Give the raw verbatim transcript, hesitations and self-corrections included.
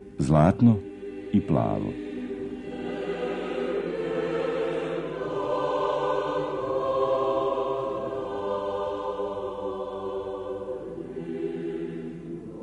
Zlatno i plavo.